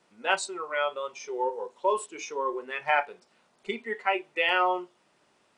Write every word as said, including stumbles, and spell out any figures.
messing around on shore or close to shore when that happens. Keep your kite down